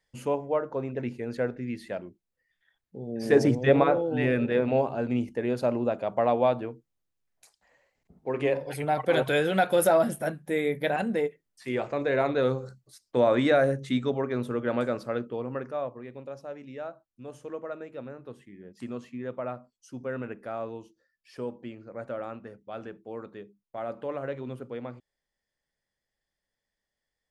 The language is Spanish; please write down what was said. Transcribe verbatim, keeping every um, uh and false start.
software con inteligencia artificial. Ese sistema le vendemos al Ministerio de Salud acá paraguayo. Porque, es una, pero entonces es una cosa bastante grande. Sí, bastante grande. Todavía es chico porque nosotros queremos alcanzar todos los mercados. Porque con trazabilidad no solo para medicamentos sirve, sino sirve para supermercados, shoppings, restaurantes, para el deporte, para todas las áreas que uno se puede imaginar.